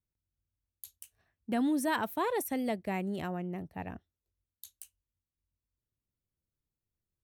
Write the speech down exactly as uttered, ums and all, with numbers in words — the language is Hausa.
Da mu za a fara sallar gani a wannan karon.